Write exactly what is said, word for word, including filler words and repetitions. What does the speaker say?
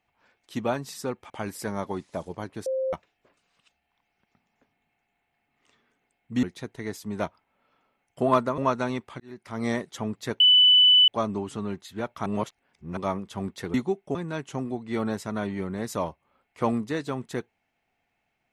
기반 시설 발생하고 있다고 밝혔습니다. 미를 채택했습니다. 공화당, 공화당이 팔 일 당의 정책과 노선을 집약한 것 남강 정책 미국 공화날 전국위원회 산하위원회에서 경제정책